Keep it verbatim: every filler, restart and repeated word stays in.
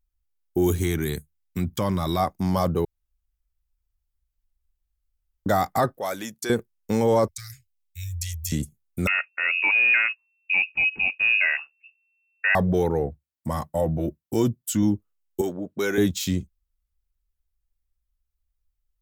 ohere ntọala mmadụ ga-akwalite nghọta, ndidi na agbụrụ ma ọ bụ otu okpukperechi